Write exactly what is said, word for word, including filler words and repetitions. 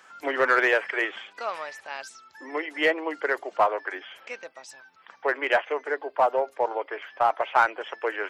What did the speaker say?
Muy buenos días, Cris. ¿Cómo estás? Muy bien, muy preocupado, Cris. ¿Qué te pasa? Pues mira, estoy preocupado por lo que está pasando, pues yo